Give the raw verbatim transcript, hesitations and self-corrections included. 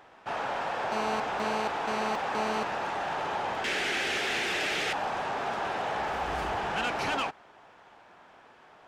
And I cannot